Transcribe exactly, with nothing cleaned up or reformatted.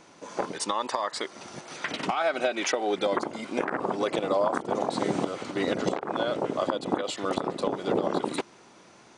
It's non-toxic. I haven't had any trouble with dogs eating it or licking it off. They don't seem to be interested in that. I've had some customers that have told me their dogs have